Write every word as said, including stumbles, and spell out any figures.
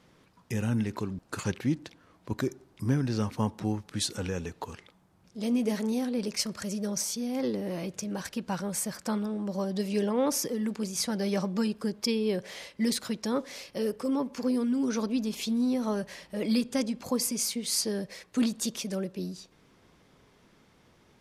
et rendre l'école gratuite pour que même les enfants pauvres puissent aller à l'école. L'année dernière, l'élection présidentielle a été marquée par un certain nombre de violences. L'opposition a d'ailleurs boycotté le scrutin. Comment pourrions-nous aujourd'hui définir l'état du processus politique dans le pays ?